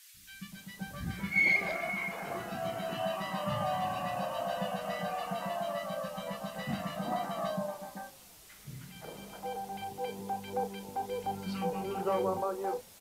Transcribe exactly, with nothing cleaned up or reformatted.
Załamanie